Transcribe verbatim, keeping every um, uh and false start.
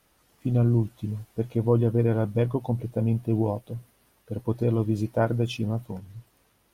Fino all'ultimo, perché voglio avere l'albergo completamente vuoto, per poterlo visitare da cima a fondo.